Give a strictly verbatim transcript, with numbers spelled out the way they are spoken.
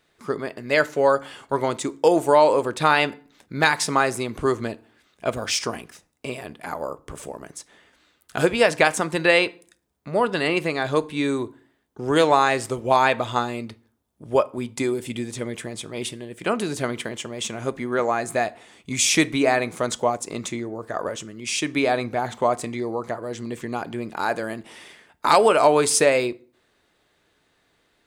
recruitment, and therefore we're going to overall, over time, maximize the improvement of our strength and our performance. I hope you guys got something today. More than anything, I hope you realize the why behind what we do if you do the Tomy transformation. And if you don't do the Tomy transformation, I hope you realize that you should be adding front squats into your workout regimen. You should be adding back squats into your workout regimen if you're not doing either. And I would always say